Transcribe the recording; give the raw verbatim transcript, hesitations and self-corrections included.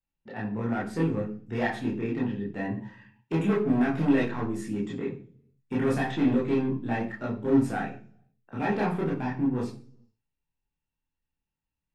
and Bernard Silver, they actually patented it then, it looked nothing like how we see it today. It was actually looking like a bullseye. Right after the patent was